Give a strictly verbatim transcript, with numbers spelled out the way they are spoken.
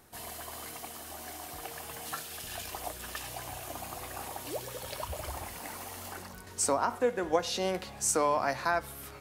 So after the washing, so I have